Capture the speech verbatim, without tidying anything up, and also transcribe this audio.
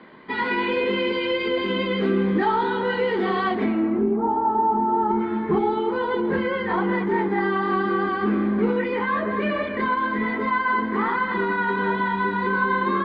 너무나 그리워 보고픈 엄마 찾아 우리 함께 떠나자.